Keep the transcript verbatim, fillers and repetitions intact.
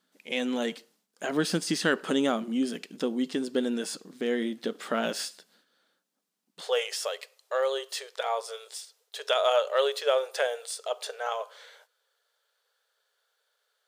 And like ever since he started putting out music, The Weeknd's been in this very depressed place. Like early two thousands, to uh, early twenty tens up to now.